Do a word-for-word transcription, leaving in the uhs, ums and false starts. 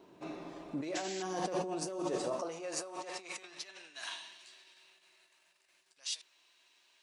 بأنها تكون زوجته، وقال هي زوجتي في الجنة، لا شك